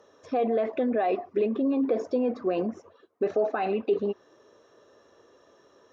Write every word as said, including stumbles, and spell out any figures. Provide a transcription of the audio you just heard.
head left and right, blinking and testing its wings before finally taking